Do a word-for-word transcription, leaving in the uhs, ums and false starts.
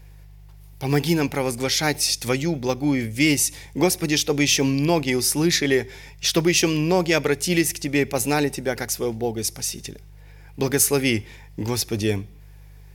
Помоги нам провозглашать Твою благую весть, Господи, чтобы еще многие услышали, чтобы еще многие обратились к Тебе и познали Тебя как своего Бога и Спасителя. Благослови, Господи,